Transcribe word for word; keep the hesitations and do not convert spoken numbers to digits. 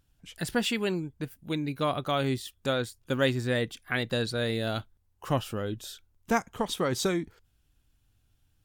Especially when the, when they got a guy who does the Razor's Edge and it does a uh, Crossroads. That Crossroads, so